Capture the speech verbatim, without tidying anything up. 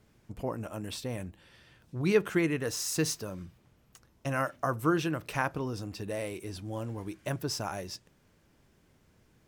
important to understand. We have created a system, and our, our version of capitalism today is one where we emphasize